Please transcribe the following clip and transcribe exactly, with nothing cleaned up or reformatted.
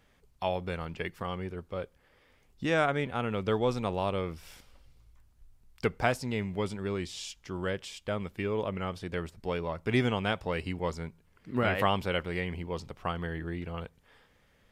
all been on Jake Fromm either. But yeah, I mean, I don't know. There wasn't a lot of the passing game wasn't really stretched down the field. I mean, obviously there was the play lock, but even on that play, he wasn't. Right. I mean, Fromm said after the game he wasn't the primary read on it.